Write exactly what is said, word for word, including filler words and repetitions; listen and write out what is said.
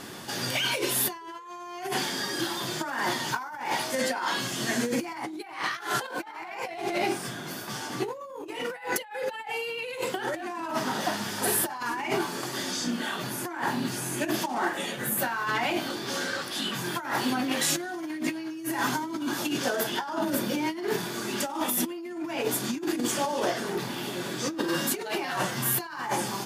Side, front. All right, good job. We're gonna do it again. Yeah. Okay. Woo. Get ripped, everybody. Here we go. Side, front. Good form. Side, front. You want to make sure when you're doing these at home, you keep those elbows in. Don't swing your weight. You control it. Ooh, two count. Side.